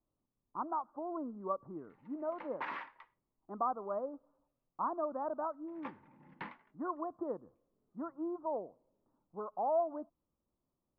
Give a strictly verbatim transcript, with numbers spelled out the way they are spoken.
I'm not fooling you up here. You know this. And by the way, I know that about you. You're wicked. You're evil. We're all wicked.